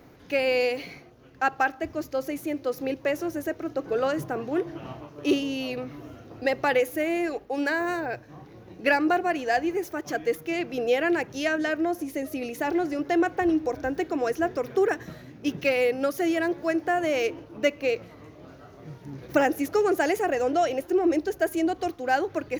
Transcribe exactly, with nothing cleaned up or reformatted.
que aparte costó seiscientos mil pesos ese protocolo de Estambul, y me parece una gran barbaridad y desfachatez que vinieran aquí a hablarnos y sensibilizarnos de un tema tan importante como es la tortura, y que no se dieran cuenta de, de que Francisco González Arredondo en este momento está siendo torturado porque